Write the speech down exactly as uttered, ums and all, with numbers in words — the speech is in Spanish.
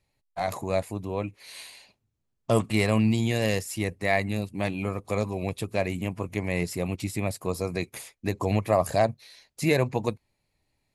a jugar fútbol. Aunque era un niño de siete años, me lo recuerdo con mucho cariño porque me decía muchísimas cosas de, de cómo trabajar. Sí, era un poco